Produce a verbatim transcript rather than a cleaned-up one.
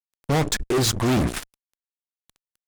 What is grief?